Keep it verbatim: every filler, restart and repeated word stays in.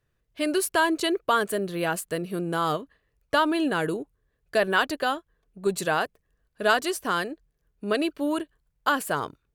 ہِنٛدُستان چیٚن پانٛژن رِیاستن ہُنٛد ناو تامِل ناڈوٗ، کرناٹکا، گُجرات، راجِستھان، منی پوٗر، آسام۔